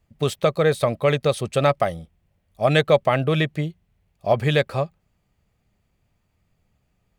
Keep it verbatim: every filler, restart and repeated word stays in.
ପୁସ୍ତକରେ ସଂକଳିତ ସୂଚନା ପାଇଁ, ଅନେକ ପାଣ୍ଡୁଲିପି, ଅଭିଲେଖ